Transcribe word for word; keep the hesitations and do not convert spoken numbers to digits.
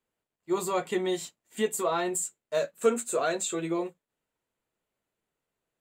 Joshua Kimmich vier zu eins, äh, fünf zu eins, Entschuldigung.